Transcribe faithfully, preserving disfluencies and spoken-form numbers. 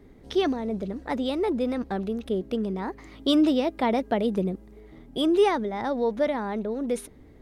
முக்கியமான தினம். அது என்ன தினம் அப்படின்னு கேட்டிங்கன்னா, இந்திய கடற்படை தினம். இந்தியாவில் ஒவ்வொரு ஆண்டும் டிஸ்